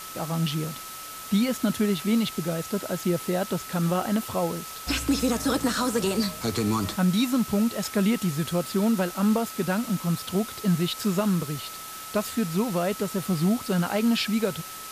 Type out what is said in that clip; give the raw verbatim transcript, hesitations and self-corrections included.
arrangiert. Die ist natürlich wenig begeistert, als sie erfährt, dass Kanwa eine Frau ist. Lasst mich wieder zurück nach Hause gehen. Halt den Mund. An diesem Punkt eskaliert die Situation, weil Ambers Gedankenkonstrukt in sich zusammenbricht. Das führt so weit, dass er versucht, seine eigene Schwiegertochter